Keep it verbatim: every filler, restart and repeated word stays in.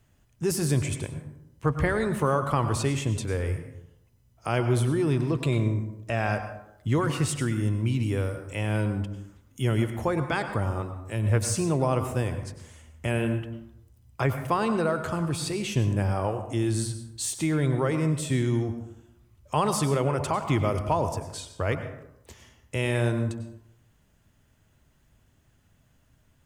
This is interesting. Preparing for our conversation today, I was really looking at your history in media, and you know, you have quite a background and have seen a lot of things. And I find that our conversation now is steering right into, honestly, what I want to talk to you about is politics, right? And